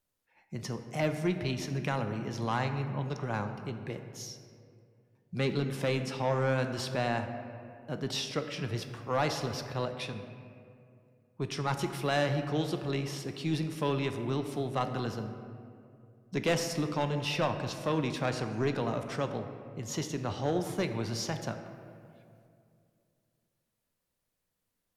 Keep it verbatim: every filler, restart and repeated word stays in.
until every piece in the gallery is lying on the ground in bits. Maitland feigns horror and despair at the destruction of his priceless collection. With dramatic flair, he calls the police, accusing Foley of willful vandalism. The guests look on in shock as Foley tries to wriggle out of trouble, insisting the whole thing was a setup.